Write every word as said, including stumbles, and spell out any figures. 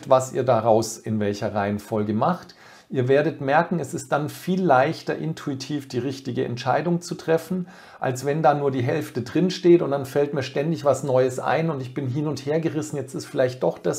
was ihr daraus in welcher Reihenfolge macht. Ihr werdet merken, es ist dann viel leichter, intuitiv die richtige Entscheidung zu treffen, als wenn da nur die Hälfte drin steht und dann fällt mir ständig was Neues ein und ich bin hin und her gerissen, jetzt ist vielleicht doch das